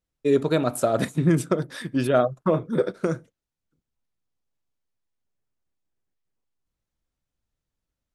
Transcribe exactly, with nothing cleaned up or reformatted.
e poche mazzate, diciamo.